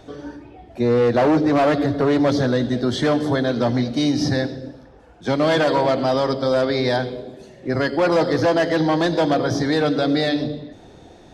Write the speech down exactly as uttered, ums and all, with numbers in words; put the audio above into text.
que la última vez que estuvimos en la institución fue en el dos mil quince. Yo no era gobernador todavía y recuerdo que ya en aquel momento me recibieron también